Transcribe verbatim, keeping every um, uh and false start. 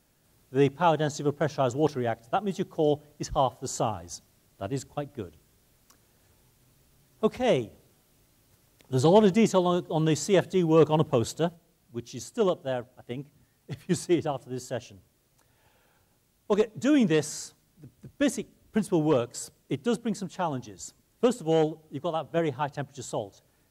the power density of a pressurized water reactor, that means your core is half the size. That is quite good. Okay, there's a lot of detail on, on the C F D work on a poster, which is still up there, I think, if you see it after this session. Okay, doing this, the, the basic principle works. It does bring some challenges. First of all, you've got that very high temperature salt.